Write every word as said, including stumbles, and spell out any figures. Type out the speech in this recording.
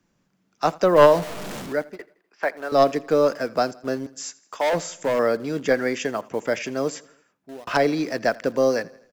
After all, rapid technological advancements calls for a new generation of professionals who are highly adaptable and